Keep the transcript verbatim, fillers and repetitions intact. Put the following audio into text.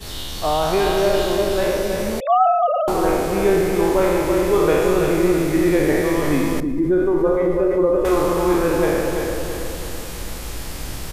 Uh, here we are showing like, like three years diploma in for bachelor degree in engineering and technology. Either to mechanical production or automobile manufacturing.